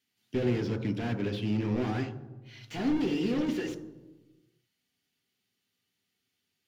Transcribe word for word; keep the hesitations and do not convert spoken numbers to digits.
Billy is looking fabulous, and you know why. Tell me, who is this?